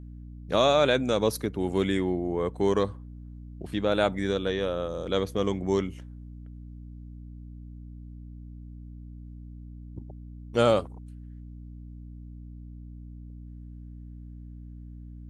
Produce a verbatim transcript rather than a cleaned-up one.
اه لعبنا باسكت وفولي وكورة. وفي بقى لعب جديدة اللي هي لعبة اسمها لونج بول. اه